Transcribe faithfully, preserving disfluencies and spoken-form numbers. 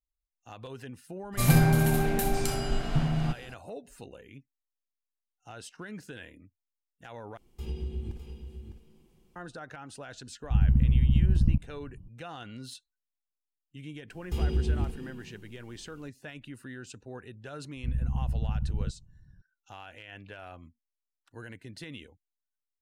uh, both informing our audience uh, and hopefully uh, strengthening our arms.com slash subscribe, and you use the code GUNS, you can get twenty-five percent off your membership. Again, we certainly thank you for your support. It does mean an awful lot to us, uh, and um, we're going to continue